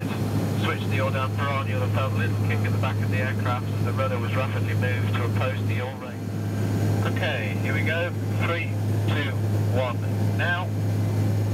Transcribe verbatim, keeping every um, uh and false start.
Switch the yaw damper on, you'll have felt a little kick in the back of the aircraft as the rudder was rapidly moved to oppose the yaw ring. Okay, here we go. Three, two, one, now.